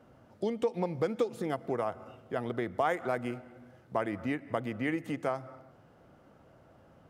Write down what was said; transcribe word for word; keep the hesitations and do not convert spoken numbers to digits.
untuk membentuk Singapura yang lebih baik lagi bagi diri kita